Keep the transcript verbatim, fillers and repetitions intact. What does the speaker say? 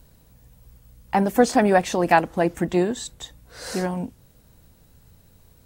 And the first time you actually got a play produced, your own?